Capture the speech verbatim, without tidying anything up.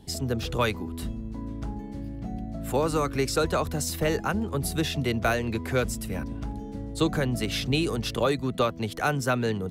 Streugut. Vorsorglich sollte auch das Fell an und zwischen den Ballen gekürzt werden. So können sich Schnee und Streugut dort nicht ansammeln und